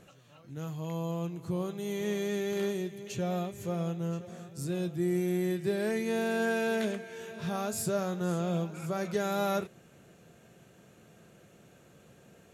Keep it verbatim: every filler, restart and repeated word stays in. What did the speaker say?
نهان کنید کفنم ز دیده حسنم وگر